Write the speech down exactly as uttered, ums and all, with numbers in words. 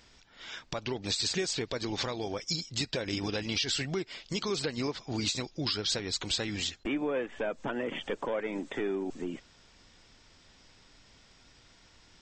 Подробности следствия по делу Фролова и детали его дальнейшей судьбы Николас Данилов выяснил уже в Советском Союзе.